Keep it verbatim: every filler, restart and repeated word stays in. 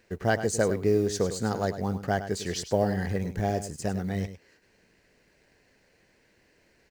the practice that we do, so it's not like one practice you're sparring or hitting pads, it's M M A.